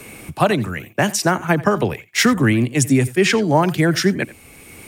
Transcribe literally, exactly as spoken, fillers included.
Putting Green. That's not hyperbole. TruGreen is the official lawn care treatment